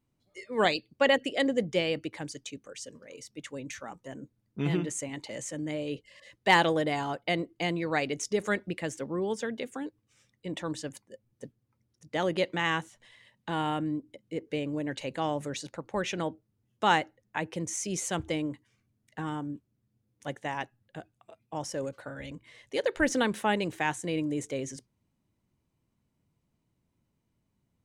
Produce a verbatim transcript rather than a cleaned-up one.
Right. But at the end of the day, it becomes a two-person race between Trump and, mm-hmm. and DeSantis, and they battle it out. And and you're right. It's different because the rules are different in terms of the, the, the delegate math, um, it being winner take all versus proportional. But I can see something um, like that uh, also occurring. The other person I'm finding fascinating these days is